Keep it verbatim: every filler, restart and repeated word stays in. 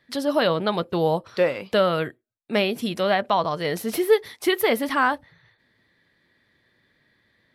就是会有那么多对的媒体都在报道这件事。其实其实这也是他